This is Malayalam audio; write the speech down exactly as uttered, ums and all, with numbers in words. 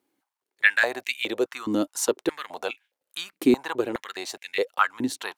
രണ്ടായിരത്തി ഇരുപത്തിയൊന്ന് സെപ്റ്റംബർ മുതൽ ഈ കേന്ദ്രഭരണ പ്രദേശത്തിന്റെ അഡ്മിനിസ്ട്രേറ്റർ